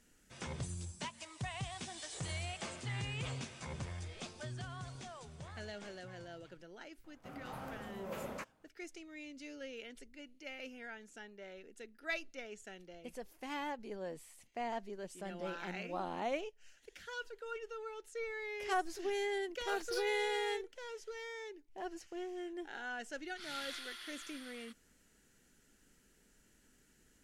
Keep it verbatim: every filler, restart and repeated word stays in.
Hello, hello, hello. Welcome to Life with the Girlfriends with Christy, Marie, and Julie. And it's a good day here on Sunday. It's a great day Sunday. It's a fabulous, fabulous you Sunday. Why? And why? The Cubs are going to the World Series. Cubs win. Cubs, Cubs win. win. Cubs win. Cubs win. Uh, so if you don't know us, we're Christy, Marie, and